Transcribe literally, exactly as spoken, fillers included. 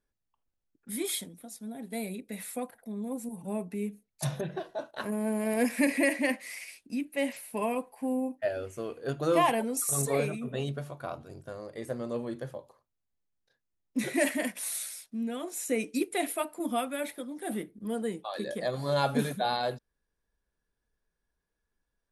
Vixe, não faço a menor ideia. Hiperfoco com um novo hobby. Ah, hiperfoco. É, eu sou. Eu, quando eu Cara, foco não em alguma coisa, eu tô sei. bem hiperfocado. Então, esse é meu novo hiperfoco. Não sei. Hiperfoco com hobby eu acho que eu nunca vi. Manda aí, o que Olha, que é é? uma habilidade